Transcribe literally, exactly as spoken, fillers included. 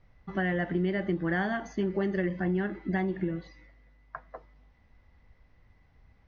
Para la primera temporada se encuentra el español Dani Clos.